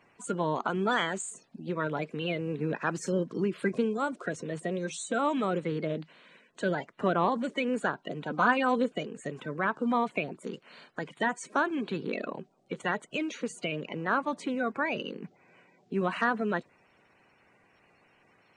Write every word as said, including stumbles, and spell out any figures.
possible unless you are like me and you absolutely freaking love Christmas and you're so motivated to like put all the things up and to buy all the things and to wrap them all fancy. Like if that's fun to you, if that's interesting and novel to your brain, you will have a much